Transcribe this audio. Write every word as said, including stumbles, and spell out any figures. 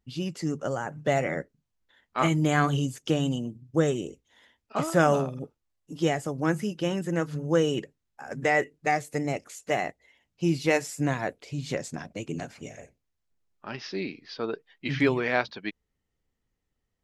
G-Tube a lot better. Oh. And now he's gaining weight. Oh. So, yeah, so once he gains enough weight, uh, that that's the next step. He's just not, he's just not big enough yet. I see. So that you feel yeah. he has to be